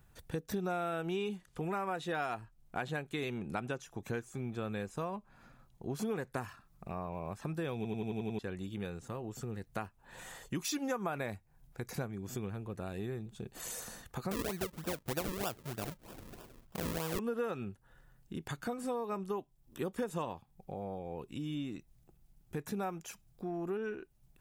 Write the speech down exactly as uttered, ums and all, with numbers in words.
베트남이 동남아시아 아시안게임 남자축구 결승전에서 우승을 했다. 어, 삼 대 영으로 이기면서 우승을 했다. 육십 년 만에 베트남이 우승을 한 거다. 이건 박항서 감독 진짜 대단한 것 같습니다. 어, 오늘은 이 박항서 감독 옆에서 어, 이 베트남 축구를